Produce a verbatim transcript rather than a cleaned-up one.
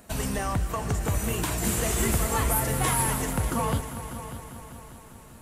Now I'm focused on me. You said you were ride or die, just call.